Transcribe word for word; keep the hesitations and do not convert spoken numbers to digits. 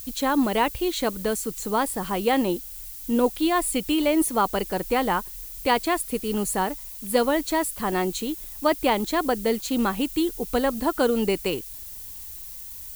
च्या मराठी शब्द सुचवा सहाय्याने नोकिया सिटीलेन्स वापरकर्त्याला त्याच्या स्थितीनुसार जवळच्या स्थानांची व त्यांच्याबद्दलची माहिती उपलब्ध करून देते.